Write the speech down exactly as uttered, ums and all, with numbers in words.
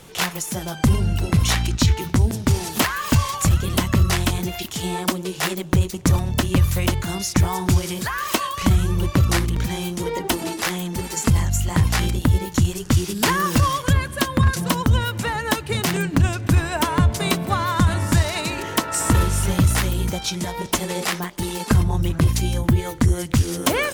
Carousel, boom boom, shake it, shake it, boom boom. Take it like a man if you can. When you hit it, baby, don't be afraid to come strong with it. Playing with the booty, playing with the booty, playing with the slap, slap, hit it, hit it, get it, get it, good. Say, say, say that you love me, tell it in my ear. Come on, make me feel real good, good.